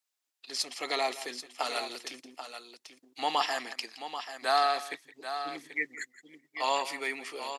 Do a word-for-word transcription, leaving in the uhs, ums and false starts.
لسه متفرج على الفيلم على التلفزيون على التلفزيون ماما هيعمل كده ماما هيعمل ده فيلم ده فيلم جدا اه في بيومي فؤاد